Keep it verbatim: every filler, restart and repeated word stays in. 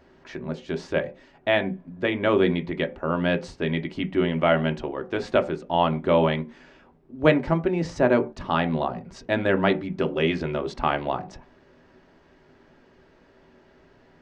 let's just say. And they know they need to get permits, they need to keep doing environmental work. This stuff is ongoing. When companies set out timelines, and there might be delays in those timelines,